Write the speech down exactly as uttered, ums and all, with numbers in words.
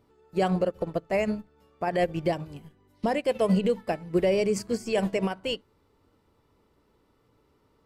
yang berkompeten pada bidangnya. Mari ketong hidupkan budaya diskusi yang tematik.